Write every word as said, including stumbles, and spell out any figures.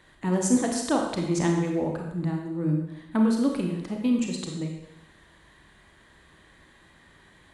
Alison had stopped in his angry walk up and down the room and was looking at her interestedly.